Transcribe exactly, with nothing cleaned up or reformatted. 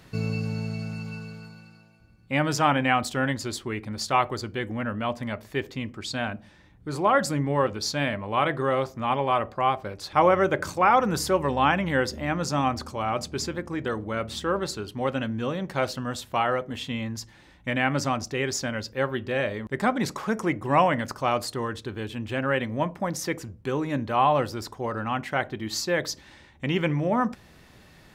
Amazon announced earnings this week, and the stock was a big winner, melting up fifteen percent. It was largely more of the same. A lot of growth, not a lot of profits. However, the cloud and the silver lining here is Amazon's cloud, specifically their web services. More than a million customers fire up machines in Amazon's data centers every day. The company is quickly growing its cloud storage division, generating one point six billion dollars this quarter and on track to do six, and even more